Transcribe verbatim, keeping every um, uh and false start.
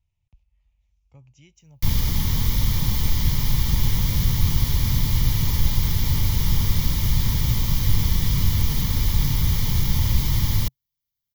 Как дети на